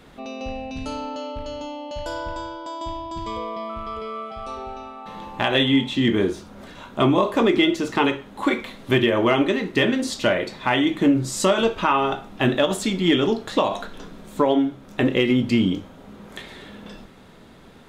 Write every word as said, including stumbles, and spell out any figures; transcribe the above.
Hello YouTubers, and welcome again to this kind of quick video where I'm going to demonstrate how you can solar power an L C D little clock from an L E D.